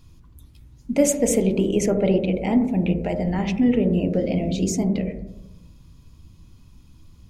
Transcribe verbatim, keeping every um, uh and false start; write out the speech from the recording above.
This facility is operated and funded by the National Renewable Energy Centre.